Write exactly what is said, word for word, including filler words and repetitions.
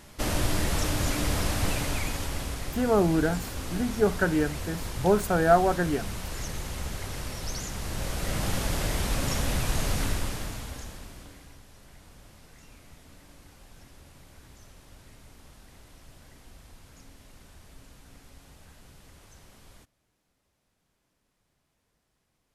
Quemaduras, líquidos calientes, bolsa de agua caliente.